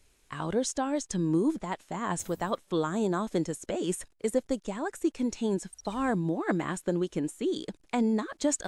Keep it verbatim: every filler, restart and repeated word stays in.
Outer stars to move that fast without flying off into space is if the galaxy contains far more mass than we can see, and not just